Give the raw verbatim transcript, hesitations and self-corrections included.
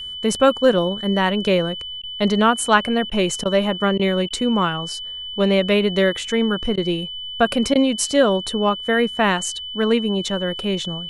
They spoke little, and that in Gaelic, and did not slacken their pace till they had run nearly two miles, when they abated their extreme rapidity, but continued still to walk very fast, relieving each other occasionally.